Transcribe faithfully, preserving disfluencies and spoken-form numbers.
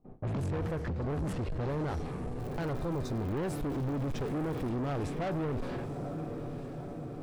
desetak vrhunskih terena, a na tomu ćemo mjestu u buduće imati i mali stadion